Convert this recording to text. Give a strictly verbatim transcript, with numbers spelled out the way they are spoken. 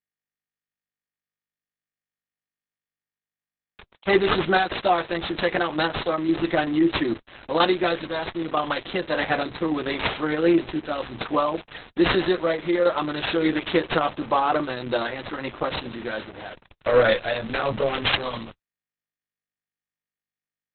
Hey, this is Matt Starr. Thanks for checking out Matt Starr Music on YouTube. A lot of you guys have asked me about my kit that I had on tour with Ace Frehley in two thousand twelve. This is it right here. I'm going to show you the kit top to bottom and uh, answer any questions you guys have had. All right, I have now gone from